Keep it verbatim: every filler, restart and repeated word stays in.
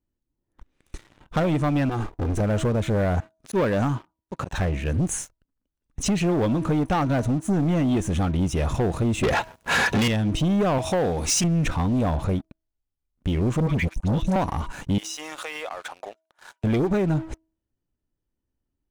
还有一方面呢，我们再来说的是做人啊，不可太仁慈。其实我们可以大概从字面意思上理解厚黑学，脸皮要厚，心肠要黑。比如说刘邦啊，以心黑而成功，刘备呢